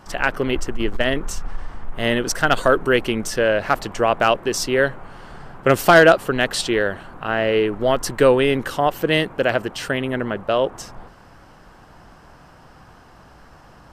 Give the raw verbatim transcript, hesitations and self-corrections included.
to acclimate to the event, and it was kind of heartbreaking to have to drop out this year. But I'm fired up for next year. I want to go in confident that I have the training under my belt.